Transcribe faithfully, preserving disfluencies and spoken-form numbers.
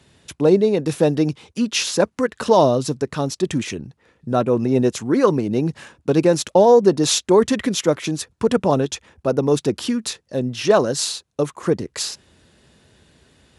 explaining and defending each separate clause of the Constitution, not only in its real meaning, but against all the distorted constructions put upon it by the most acute and jealous of critics.